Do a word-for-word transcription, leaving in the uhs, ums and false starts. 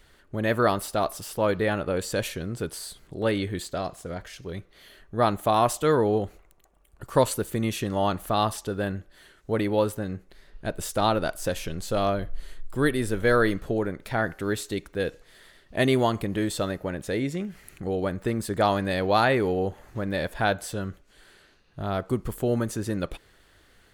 when everyone starts to slow down at those sessions, it's Lee who starts to actually run faster or across the finishing line faster than what he was then at the start of that session. So grit is a very important characteristic that anyone can do something when it's easy, or when things are going their way, or when they've had some uh, good performances in the past.